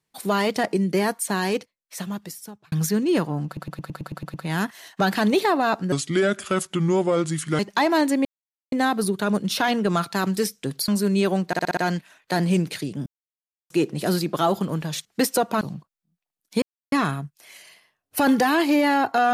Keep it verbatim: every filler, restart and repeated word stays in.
weiter in der Zeit, ich sag mal, bis zur Pensionierung. Ja, man kann nicht erwarten, dass Lehrkräfte, nur weil sie vielleicht einmal ein Seminar besucht haben und einen Schein gemacht haben, das die Pensionierung dann, dann hinkriegen. Das geht nicht. Also sie brauchen Unterstützung bis zur Pensionierung. Ja, von daher